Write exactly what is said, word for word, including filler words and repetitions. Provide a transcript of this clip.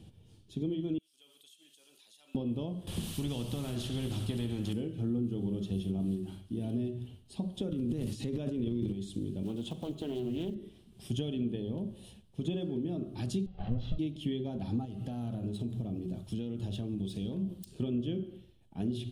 지금 읽은 이 구 절부터 십일 절은 다시 한 번 더 우리가 어떤 안식을 받게 되는지를 결론적으로 제시를 합니다. 이 안에 석절인데 세 가지 내용이 들어있습니다. 먼저 첫 번째 내용이 구 절인데요. 구 절에 보면 아직 안식의 기회가 남아있다라는 선포를 합니다. 구 절을 다시 한번 보세요. 그런즉 안식